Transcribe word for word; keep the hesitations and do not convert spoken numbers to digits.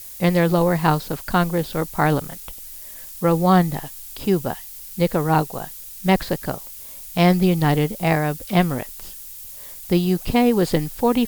in their lower house of Congress or Parliament. Rwanda, Cuba, Nicaragua, Mexico, and the United Arab Emirates. The U K was in forty